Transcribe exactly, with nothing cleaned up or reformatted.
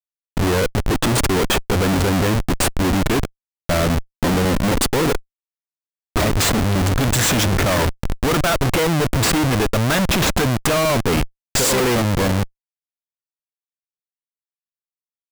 yeah, if they choose to watch Avengers Endgame, it's really good. Um, and we'll not spoil it. Excellent. Good decision, Carl. What about the game that preceded it, the Manchester Derby? Brilliant game.